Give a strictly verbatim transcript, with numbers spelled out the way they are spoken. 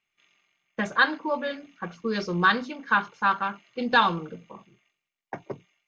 Das Ankurbeln hat früher so manchem Kraftfahrer den Daumen gebrochen.